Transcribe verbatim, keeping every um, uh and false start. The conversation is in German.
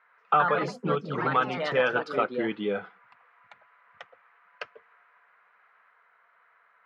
Aber ist nur die humanitäre Tragödie.